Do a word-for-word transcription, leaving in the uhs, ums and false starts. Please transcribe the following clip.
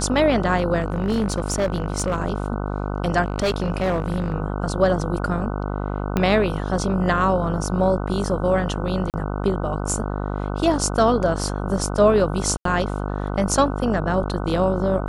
As Mary and I were the means of saving his life, and are taking care of him as well as we can, Mary has him now on a small piece of orange rind in a pillbox. He has told us the story of his life and something about the order